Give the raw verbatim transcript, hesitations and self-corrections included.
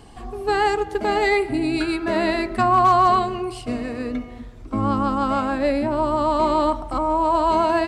Werd wij hiermee kansjen, ai, ai, ai.